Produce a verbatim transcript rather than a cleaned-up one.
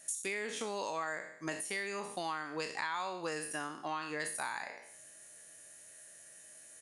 spiritual or material form without wisdom on your side.